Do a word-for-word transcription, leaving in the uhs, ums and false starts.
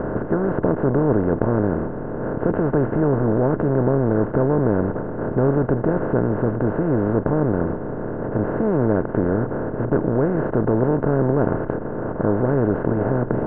irresponsibility upon him, such as they feel who walking among their fellow men know that the death sentence of disease is upon them, and seeing that fear is but waste of the little time left, are riotously happy.